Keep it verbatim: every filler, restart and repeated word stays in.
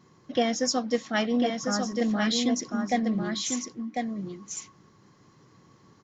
gases of the firing gases of the Martians inconvenience.